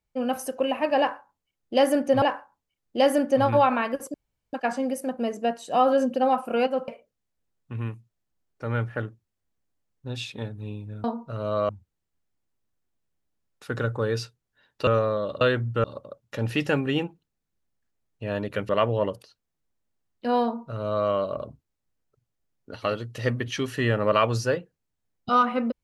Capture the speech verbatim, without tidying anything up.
ونفس كل حاجة، لا. لازم تنوع لا لازم مهم. تنوع مع جسمك عشان جسمك ما يثبتش. اه لازم تنوع في الرياضة. مهم. تمام، حلو. ماشي يعني. اه آه فكرة كويسة. طيب، آه، كان في تمرين، يعني كان بلعبه غلط. اه آه حضرتك تحب تشوفي أنا بلعبه إزاي؟ اه احب